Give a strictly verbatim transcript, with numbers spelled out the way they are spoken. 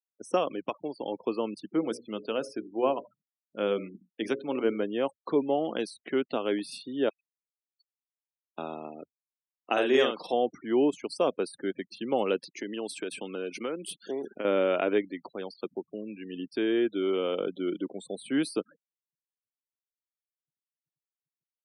ça. Mais par contre, en creusant un petit peu, moi, ce qui m'intéresse, c'est de voir euh, exactement de la même manière comment est-ce que tu as réussi à, à aller un cran plus haut sur ça, parce que effectivement là tu es mis en situation de management mmh. euh, avec des croyances très profondes d'humilité, de, de, de consensus.